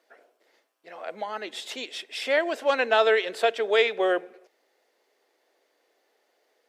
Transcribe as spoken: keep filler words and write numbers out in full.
You know, admonish, teach, share with one another in such a way where